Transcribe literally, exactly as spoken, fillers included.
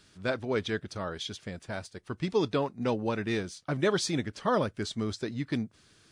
That Voyage air guitar is just fantastic. For people that don't know what it is, I've never seen a guitar like this, Moose, that you can